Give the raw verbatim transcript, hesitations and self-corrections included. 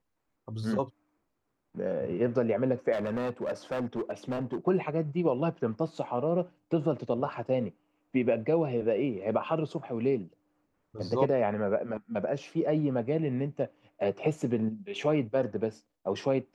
إمم. بالضبط. آآ يفضل يعمل لك في إعلانات وأسفلت وأسمنت وكل الحاجات دي والله بتمتص حرارة تفضل تطلّعها تاني، بيبقى الجو هيبقى إيه، هيبقى حَر صبح وليل، فأنت بالضبط. كده يعني ما بق ما ما بقاش في أي مجال إن أنت آآ تحس بال بشوية برد بس أو شوية